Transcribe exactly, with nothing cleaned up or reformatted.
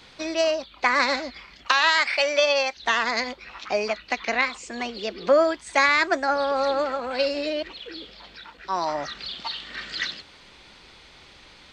Лето, ах, лето, лето красное, будь со мной. О.